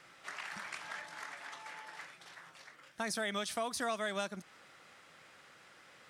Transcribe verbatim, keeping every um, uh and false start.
Thanks very much, folks. You're all very welcome.